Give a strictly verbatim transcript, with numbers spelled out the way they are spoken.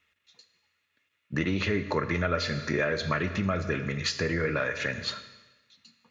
Dirige y coordina las entidades marítimas del Ministerio de la Defensa.